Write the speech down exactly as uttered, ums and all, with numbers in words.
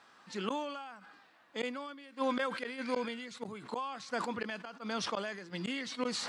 Lula, em nome do meu querido ministro Rui Costa, cumprimentar também os colegas ministros,